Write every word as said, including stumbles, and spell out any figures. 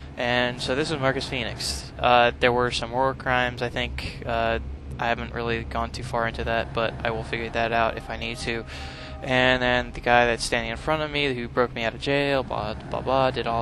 And so this is Marcus Phoenix. Uh, there were some war crimes, I think. Uh, I haven't really gone too far into that, but I will figure that out if I need to. And then the guy that's standing in front of me, who broke me out of jail, blah, blah, blah, did all